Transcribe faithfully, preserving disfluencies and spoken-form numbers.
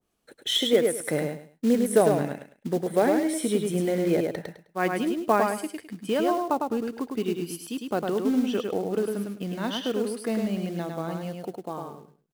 Шведское. Мидсомер. Буквально середина лета. Вадим Пасек делал попытку перевести подобным же образом и наше русское наименование Купалы.